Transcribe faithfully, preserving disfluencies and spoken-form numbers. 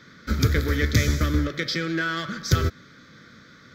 Look at where you came from, look at you now. Some